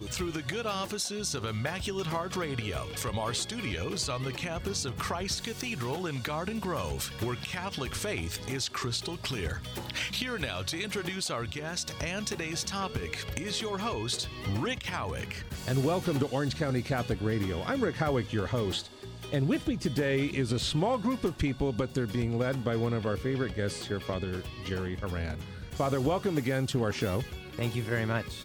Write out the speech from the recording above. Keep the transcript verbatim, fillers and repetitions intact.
Through the good offices of Immaculate Heart Radio, from our studios on the campus of Christ Cathedral in Garden Grove, where Catholic faith is crystal clear. Here now to introduce our guest and today's topic is your host, Rick Howick. And welcome to Orange County Catholic Radio. I'm Rick Howick, your host. And with me today is a small group of people, but they're being led by one of our favorite guests here, Father Jerry Horan. Father, welcome again to our show. Thank you very much.